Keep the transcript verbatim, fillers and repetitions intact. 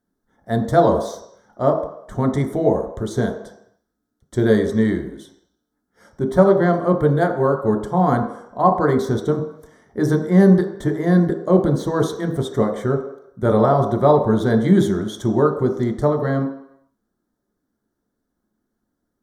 And Telos, up twenty-four percent. Today's news. The Telegram Open Network, or T O N, operating system is an end-to-end open source infrastructure that allows developers and users to work with the Telegram